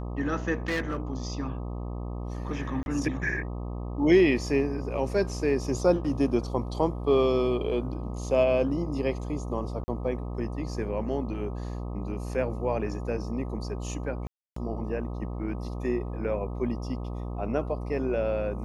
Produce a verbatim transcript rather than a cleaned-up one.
de leur faire perdre leur position. Que je comprenne bien. Oui, c'est, en fait, c'est, c'est ça l'idée de Trump. Trump, euh, sa ligne directrice dans sa campagne politique, c'est vraiment de, de faire voir les États-Unis comme cette superpuissance mondiale qui peut dicter leur politique à n'importe quel euh,